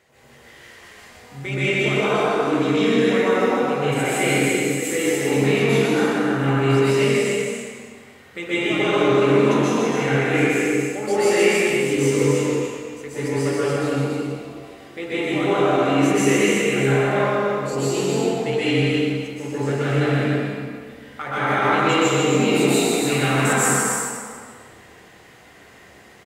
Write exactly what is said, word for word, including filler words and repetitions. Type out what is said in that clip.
veinticuatro dividido por dieciséis, seis noventa y seis. veinticuatro por ocho era tres, por seis, dieciocho. Se conserva así. veinticuatro por dieciséis era cuatro, por cinco, veinte. Se conserva bien. Acá hay menos unidos de la masa.